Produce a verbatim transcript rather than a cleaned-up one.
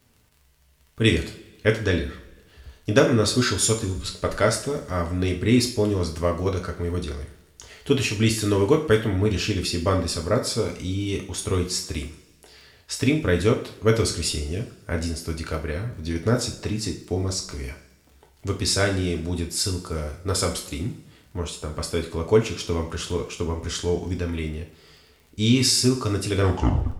Привет, это Далер. Недавно у нас вышел сотый выпуск подкаста, а в ноябре исполнилось два года, как мы его делаем. Тут еще близится Новый год, поэтому мы решили всей бандой собраться и устроить стрим. Стрим пройдет в это воскресенье, одиннадцатого декабря, в девятнадцать тридцать по Москве. В описании будет ссылка на сам стрим. Можете там поставить колокольчик, чтобы вам пришло, чтобы вам пришло уведомление. И ссылка на телеграм-канал.